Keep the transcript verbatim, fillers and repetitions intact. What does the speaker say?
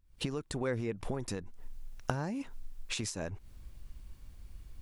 He looked to where he had pointed. "I?" she said.